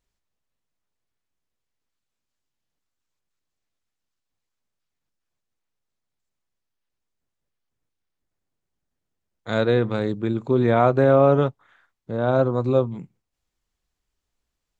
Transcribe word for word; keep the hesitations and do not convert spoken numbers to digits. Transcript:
अरे भाई बिल्कुल याद है। और यार मतलब